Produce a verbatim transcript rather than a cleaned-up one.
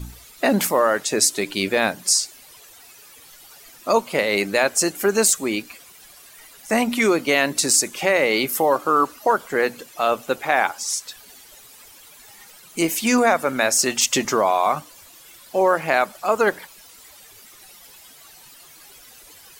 and for artistic events. Okay, that's it for this week. Thank you again to Sakei for her portrait of the past. If you have a message to draw or have other